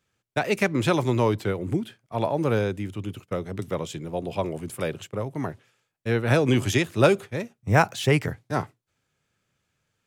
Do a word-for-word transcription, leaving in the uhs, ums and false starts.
Nou, ik heb hem zelf nog nooit uh, ontmoet. Alle anderen die we tot nu toe gesproken heb ik wel eens in de wandelgang of in het verleden gesproken. Maar uh, heel nieuw gezicht, leuk, hè? Ja, zeker. Ja.